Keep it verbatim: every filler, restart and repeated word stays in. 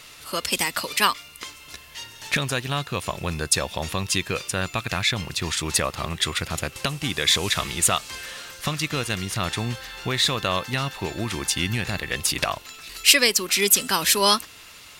和佩戴口罩。正在伊拉克访问的教皇方济各在巴格达圣母救赎教堂主持他在当地的首场弥撒。方济各在弥撒中为受到压迫、侮辱及虐待的人祈祷。世卫组织警告说，